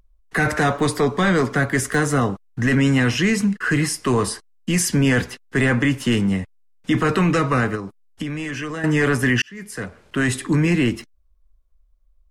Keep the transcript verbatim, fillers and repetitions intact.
Как-то апостол Павел так и сказал: «Для меня жизнь – Христос, и смерть – приобретение». И потом добавил: «Имею желание разрешиться, то есть умереть,